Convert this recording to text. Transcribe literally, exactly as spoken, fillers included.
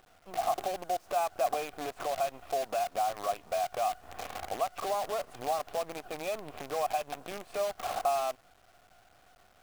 a foldable stop. That way you can just go ahead and fold that guy right back up. Electrical outlets, if you want to plug anything in, you can go ahead and do so. Um,